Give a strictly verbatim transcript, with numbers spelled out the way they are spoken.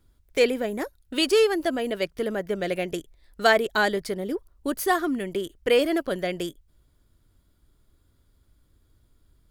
తెలివైన, విజయవంతమైన వ్యక్తుల మధ్య మెలగండి, వారి ఆలోచనలు, ఉత్సాహం నుండి ప్రేరణ పొందండి.